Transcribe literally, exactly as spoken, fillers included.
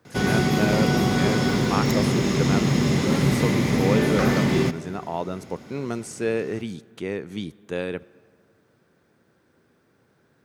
En uh, unge primært da sorte menn som får økt ambisjonene sine av den sporten, mens uh, rike, hvite